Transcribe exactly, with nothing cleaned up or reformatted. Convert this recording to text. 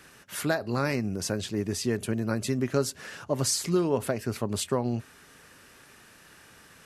flat line, essentially, this year in twenty nineteen because of a slew of factors, from a strong